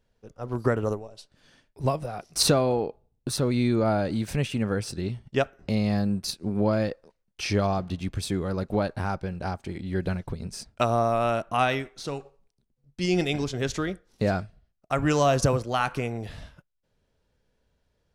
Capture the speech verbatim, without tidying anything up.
But I regret it otherwise. Love that. So, so you uh, you finished university. Yep. And what job did you pursue, or like what happened after you're done at Queen's? Uh, I so being in English and history. Yeah. I realized I was lacking